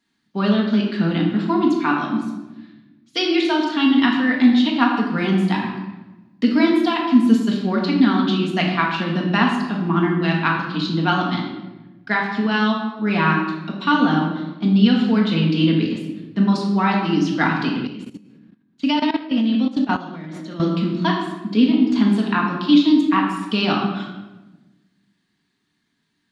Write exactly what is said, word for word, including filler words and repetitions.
boilerplate code, and performance problems. Save yourself time and effort and check out the Grand Stack. The Grand Stack consists of four technologies that capture the best of modern web application development: GraphQL, React, Apollo, and N E O four j Database, the most widely used graph database. Together, they enable developers to build complex, data-intensive applications at scale